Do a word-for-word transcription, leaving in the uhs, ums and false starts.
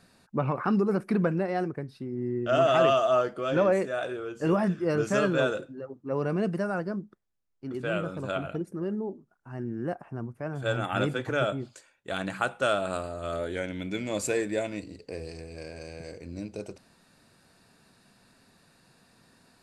ما هو الحمد لله تفكير بناء يعني، ما كانش اه منحرف. اه اه اللي هو كويس ايه، يعني، بس الواحد يعني بس فعلا هو لو فعلا لو لو رمينا البتاع ده على جنب، الادمان ده فعلا لو كنا فعلا خلصنا منه هن... لا احنا فعلا فعلا هن... على هنبقى فكرة. كويسين. يعني حتى يعني من ضمن وسائل يعني آه ان انت